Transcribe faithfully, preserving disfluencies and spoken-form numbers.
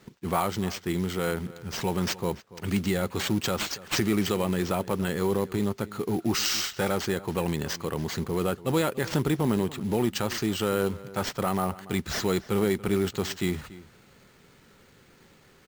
vážne s tým, že Slovensko vidí ako súčasť civilizovanej západnej Európy, no tak už teraz je ako veľmi neskoro, musím povedať. Lebo ja, ja chcem pripomenúť, boli časy, že tá strana pri svojej prvej príležitosti